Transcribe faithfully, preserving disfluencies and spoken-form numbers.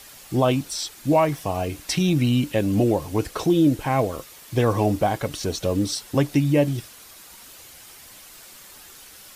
lights, Wi-Fi, T V, and more with clean power. Their home backup systems, like the Yeti